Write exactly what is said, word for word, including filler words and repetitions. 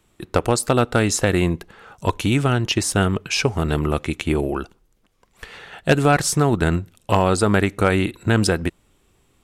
Tapasztalatai szerint a kíváncsi szem soha nem lakik jól. Edward Snowden, az amerikai nemzetbiztonsági